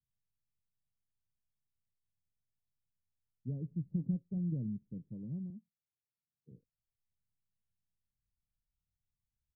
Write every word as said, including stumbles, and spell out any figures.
Ya işte sokaktan gelmişler falan ama